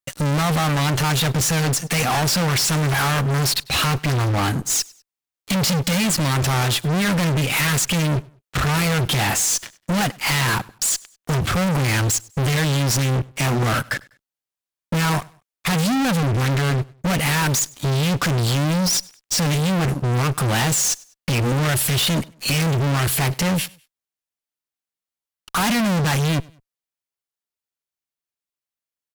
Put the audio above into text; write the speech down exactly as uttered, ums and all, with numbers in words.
love our montage episodes. They also are some of our most popular ones. In today's montage, we are going to be asking prior guests what apps or programs they're using at work. Now, have you ever wondered what apps you could use so that you would work less, be more efficient, and more effective? I don't know about you,